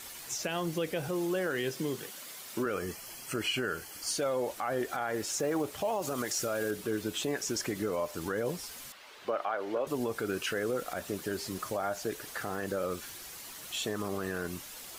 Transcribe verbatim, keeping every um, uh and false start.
sounds like a hilarious movie. Really, for sure. So I, I say with Paws, I'm excited. There's a chance this could go off the rails, but I love the look of the trailer. I think there's some classic kind of Shyamalan